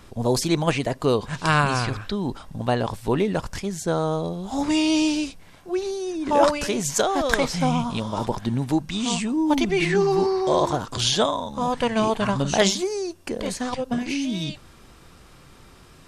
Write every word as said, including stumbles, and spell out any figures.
On va aussi les manger, d'accord. Ah. Et surtout, on va leur voler leur trésor. Oh oui. Oui, oh leur oui, trésor. trésor. Et on va avoir de nouveaux bijoux. Oh, des bijoux. De nouveaux or, argent. Oh, de l'or, de l'argent. Des armes magiques. Des armes magiques. Oui.